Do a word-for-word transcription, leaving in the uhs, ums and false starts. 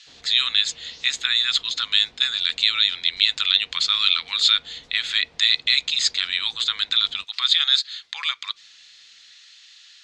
extraídas justamente de la quiebra y hundimiento el año pasado de la bolsa F T X, que avivó justamente las preocupaciones por la protección